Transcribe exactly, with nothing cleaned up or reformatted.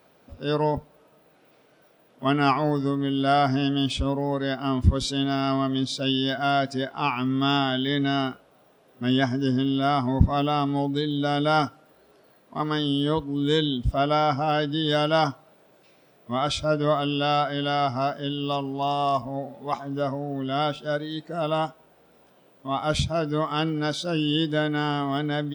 ونعوذ بالله من شرور أنفسنا ومن سيئات أعمالنا، من يهده الله فلا مضل له ومن يضلل فلا هادي له، وأشهد أن لا إله إلا الله وحده لا شريك له، وأشهد أن سيدنا ونبينا